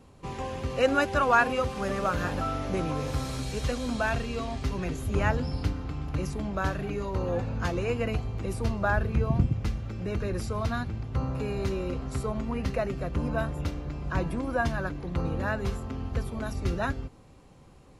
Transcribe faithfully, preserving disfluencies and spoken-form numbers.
En nuestro barrio puede bajar de nivel. Este es un barrio comercial, es un barrio alegre, es un barrio de personas que son muy caritativas, ayudan a las comunidades. Esta es una ciudad